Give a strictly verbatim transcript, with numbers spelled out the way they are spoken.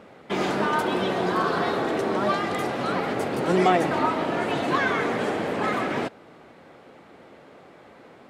Понимаю.